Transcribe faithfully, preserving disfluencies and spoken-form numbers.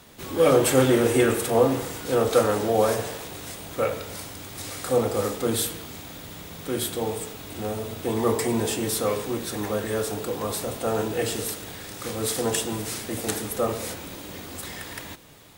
Well and truly ahead of time, and I don't know why, but I kind of got a boost, boost of, you know, being real keen this year, so I've worked some late hours and got my stuff done, and Ashes got his finished and everything's done.